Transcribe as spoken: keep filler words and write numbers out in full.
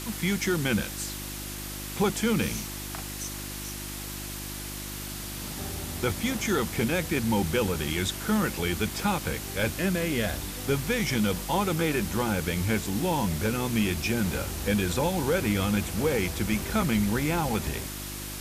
Future minutes. Platooning. The future of connected mobility is currently the topic at M A N. The vision of automated driving has long been on the agenda and is already on its way to becoming reality.